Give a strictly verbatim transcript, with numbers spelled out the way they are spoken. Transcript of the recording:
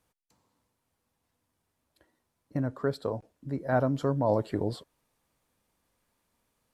In a crystal, the atoms or molecules